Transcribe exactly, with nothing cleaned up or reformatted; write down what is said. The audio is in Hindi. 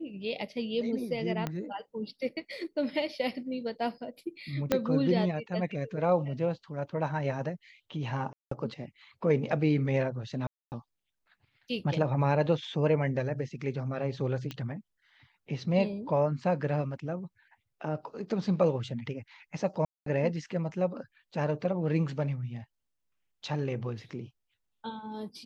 ये अच्छा, ये नहीं नहीं, मुझसे ये अगर आप मुझे सवाल पूछते तो मैं शायद नहीं बता पाती। मुझे मैं खुद भूल भी नहीं जाती आता, मैं कह जैसे। तो रहा हूँ, मुझे बस थोड़ा थोड़ा हाँ याद है कि हाँ कुछ है। कोई नहीं, अभी मेरा क्वेश्चन आप। ठीक है। मतलब हमारा जो सौर मंडल है, बेसिकली जो हमारा ये सोलर सिस्टम है, इसमें हम्म। कौन सा ग्रह, मतलब अ, एकदम सिंपल क्वेश्चन है, ठीक है। ऐसा कौन सा ग्रह है जिसके मतलब चारों तरफ रिंग्स बनी हुई है, छल्ले बेसिकली।